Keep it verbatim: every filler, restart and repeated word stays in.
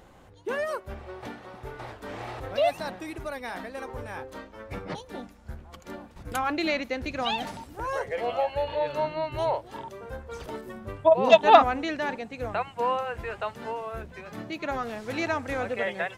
Sir தூக்கிட்டு போறாங்க கல்யாண பொண்ணு. நான் வண்டில ஏறி தெந்திக்குறேன். மோ மோ மோ மோ வண்டில தான் இருக்கேன். தீக்குறோம். சம்போ சிவ சம்போ சிவ தீக்குறோம் வாங்க. வெளிய தான் அப்படியே வந்து பாருங்க.